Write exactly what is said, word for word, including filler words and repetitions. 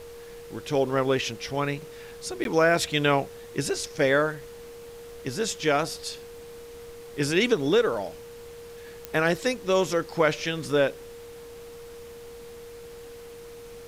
We're told in Revelation twenty. Some people ask, you know, is this fair? Is this just? Is it even literal? And I think those are questions that